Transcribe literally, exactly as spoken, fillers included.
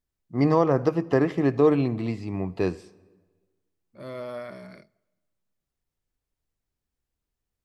مين هو الهداف التاريخي للدوري الانجليزي ممتاز؟ آه